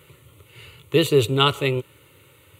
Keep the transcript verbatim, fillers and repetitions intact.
This is nothing